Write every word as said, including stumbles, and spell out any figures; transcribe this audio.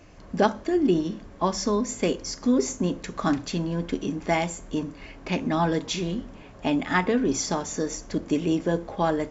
Doctor Lee also said schools need to continue to invest in technology and other resources to deliver quality